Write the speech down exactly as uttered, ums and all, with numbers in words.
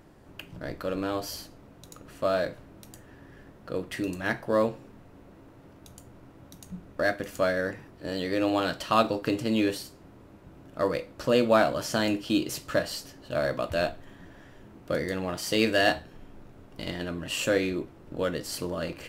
Alright, go to mouse, go to five, go to macro, rapid fire, and you're going to want to toggle continuous, or wait, play while assigned key is pressed. Sorry about that. But you're going to want to save that, and I'm going to show you what it's like.